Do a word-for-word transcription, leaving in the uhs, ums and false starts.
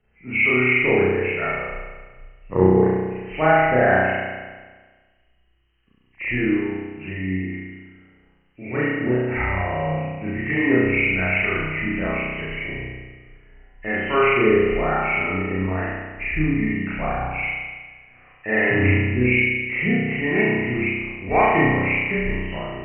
This sort of story stuff. Oh boy. Flashback to the late, late uh, the beginning of the semester in two thousand sixteen. And first day of class, I'm in my two D class. And this kid came in, he was walking or skipping funny.